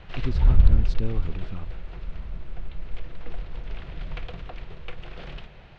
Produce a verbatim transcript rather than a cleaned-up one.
It is half done still, Holy Father.